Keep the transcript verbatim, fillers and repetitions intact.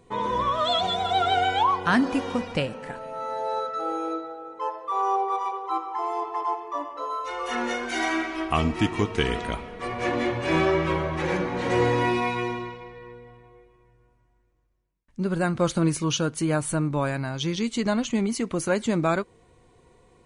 Anticoteca. Anticoteca. Dobar dan, poštovani slušalci, ja sam Bojana Žižić i današnju emisiju posvećujem baroknom